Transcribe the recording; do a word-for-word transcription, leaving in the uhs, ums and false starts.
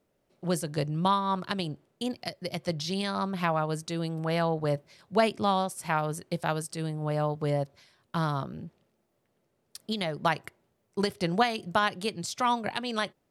was a good mom. I mean, in at the gym, how I was doing well with weight loss, how I was, if I was doing well with, um, you know, like lifting weight, but getting stronger. I mean, like